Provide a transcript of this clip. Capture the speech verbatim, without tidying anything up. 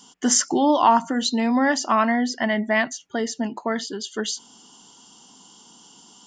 The school offers numerous honors and advanced placement courses for students.